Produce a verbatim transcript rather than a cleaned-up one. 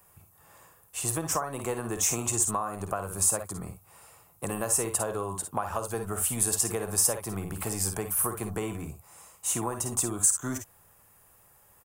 She's been trying to get him to change his mind about a vasectomy. In an essay titled, "My Husband Refuses to Get a Vasectomy Because He's a Big Frickin' Baby," she went into excruciating